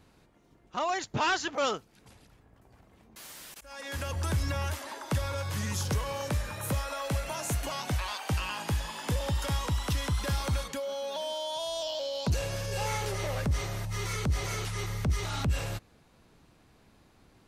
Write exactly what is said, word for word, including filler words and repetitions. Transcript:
How is possible?